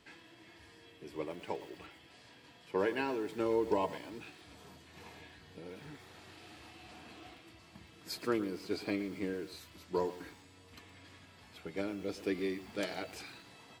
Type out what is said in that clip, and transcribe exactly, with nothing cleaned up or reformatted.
is what I'm told. So right now there's no drawband. The string is just hanging here, it's, it's broke. So we gotta investigate that.